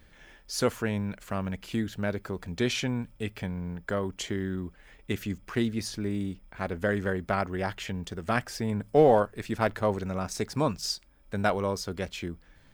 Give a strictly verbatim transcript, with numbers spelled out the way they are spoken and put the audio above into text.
suffering from an acute medical condition. It can go to if you've previously had a very, very bad reaction to the vaccine, or if you've had COVID in the last six months, then that will also get you